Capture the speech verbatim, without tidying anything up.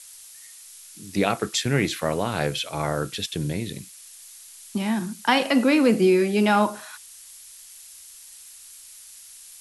the opportunities for our lives are just amazing. Yeah, I agree with you. You know,